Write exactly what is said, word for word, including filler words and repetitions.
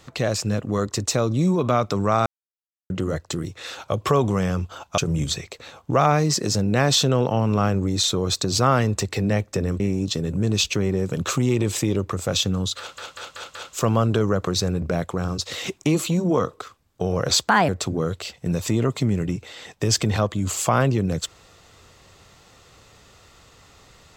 Podcast Network to tell you about the Rise Directory, a program of music. Rise is a national online resource designed to connect and engage in administrative and creative theater professionals from underrepresented backgrounds. If you work or aspire to work in the theater community, this can help you find your next